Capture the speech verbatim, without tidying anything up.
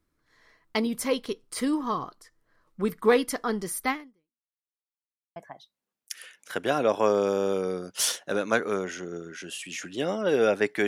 and you take it to heart with greater understanding. Très bien, alors euh, eh ben, moi, euh, je, je suis Julien, euh, avec